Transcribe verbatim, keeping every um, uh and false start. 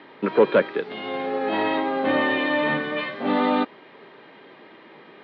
and protected.